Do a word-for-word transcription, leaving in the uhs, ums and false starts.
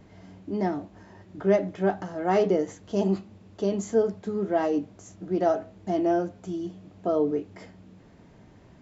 Now, Grab uh, riders can cancel two rides without penalty per week.